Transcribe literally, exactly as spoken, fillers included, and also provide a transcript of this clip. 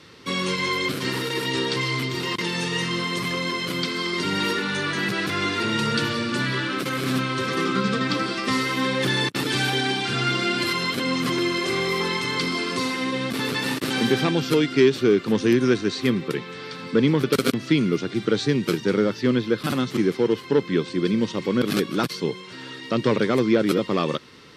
Empezamos hoy, que es eh, como seguir desde siempre. Venimos de traer, en fin, los aquí presentes, de redacciones lejanas y de foros propios, y venimos a ponerle lazo, tanto al regalo diario de la palabra,